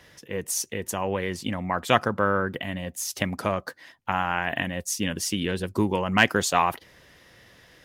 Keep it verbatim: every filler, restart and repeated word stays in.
It's it's always, you know, Mark Zuckerberg and it's Tim Cook uh, and it's, you know, the C E Os of Google and Microsoft.